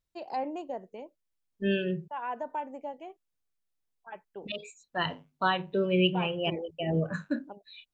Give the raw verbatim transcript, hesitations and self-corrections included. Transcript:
And नहीं करते हम्म तो आधा पार्ट दिखा के part two next part part two में दिखाएंगे आगे क्या हुआ। अब